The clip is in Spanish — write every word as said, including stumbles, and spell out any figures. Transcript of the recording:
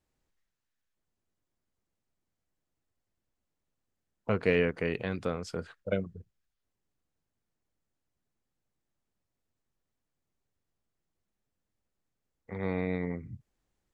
Ok, ok, entonces, por ejemplo, mm,